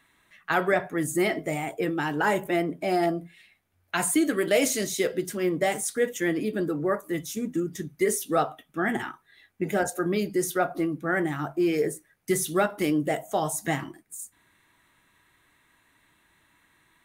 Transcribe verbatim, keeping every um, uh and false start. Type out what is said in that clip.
I represent that in my life. And, and I see the relationship between that scripture and even the work that you do to disrupt burnout. Because for me, disrupting burnout is disrupting that false balance.